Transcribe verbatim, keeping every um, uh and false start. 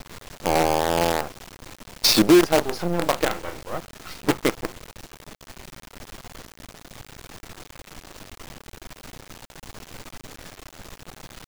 어, 집을 사도 삼 년밖에 안 가는 거야?